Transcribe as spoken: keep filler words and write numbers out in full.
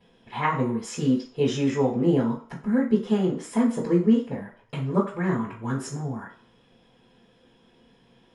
Having received his usual meal, the bird became sensibly weaker and looked round once more.